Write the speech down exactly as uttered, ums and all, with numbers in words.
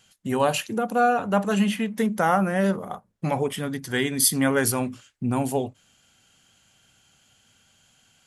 E eu acho que dá para dá para a gente tentar, né, uma rotina de treino, e se minha lesão não voltar